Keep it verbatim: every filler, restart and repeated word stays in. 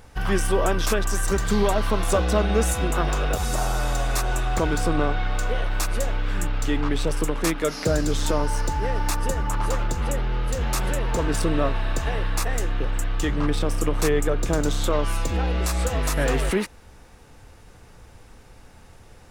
Wie so ein schlechtes Ritual von Satanisten. Komm nicht so nah. Gegen mich hast du doch eh gar keine Chance. Komm nicht so nah. Gegen mich hast du doch eh gar keine Chance. Ey, ich